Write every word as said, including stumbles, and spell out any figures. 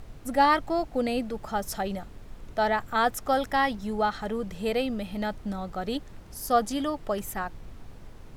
रोजगारको कुनै दुःख छैन, तर आजकलका युवाहरू धेरै मेहनत नगरी सजिलो पैसा